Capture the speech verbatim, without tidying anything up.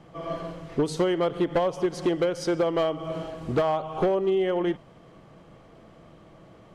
u svojim arhipastirskim besedama da ko nije u